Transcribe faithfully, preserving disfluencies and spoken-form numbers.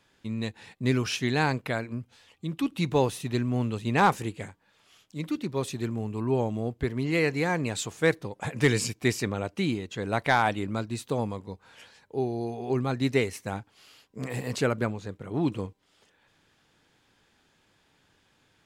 in, nello Sri Lanka, in tutti i posti del mondo, in Africa, in tutti i posti del mondo l'uomo per migliaia di anni ha sofferto delle stesse malattie, cioè la carie, il mal di stomaco o, o il mal di testa, eh, ce l'abbiamo sempre avuto.